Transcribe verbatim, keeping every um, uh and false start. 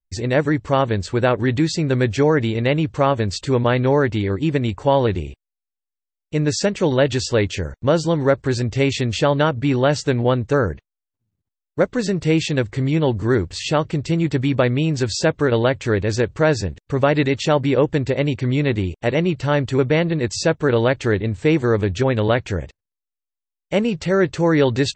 in every province without reducing the majority in any province to a minority or even equality. In the central legislature, Muslim representation shall not be less than one-third. Representation of communal groups shall continue to be by means of separate electorate as at present, provided it shall be open to any community, at any time to abandon its separate electorate in favor of a joint electorate. Any territorial district